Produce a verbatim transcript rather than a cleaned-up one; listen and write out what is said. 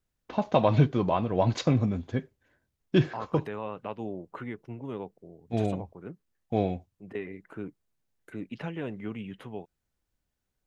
파스타 만들 때도 마늘을 왕창 넣는데? 아, 그 이거, 내가, 나도 그게 궁금해갖고 어, 찾아봤거든? 어, 근데 그, 그 이탈리안 요리 유튜버